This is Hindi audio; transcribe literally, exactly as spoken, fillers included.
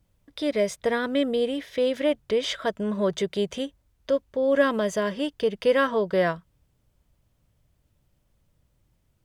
कि रेस्तरां में मेरी फेवरिट डिश खत्म हो चुकी थी तो पूरा मज़ा ही किरकिरा हो गया।